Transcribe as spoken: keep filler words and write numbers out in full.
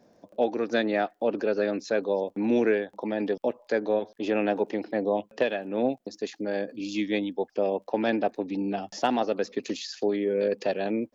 ogrodzenia odgradzającego mury komendy od tego zielonego, pięknego terenu. Jesteśmy zdziwieni, bo to komenda powinna sama zabezpieczyć swój teren.